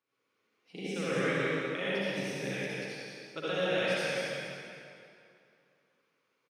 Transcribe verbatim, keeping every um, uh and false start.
He's alright and he's next, but then next.